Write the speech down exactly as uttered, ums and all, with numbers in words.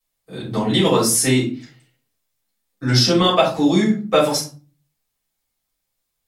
euh, dans le livre, c'est le chemin parcouru, pas forcément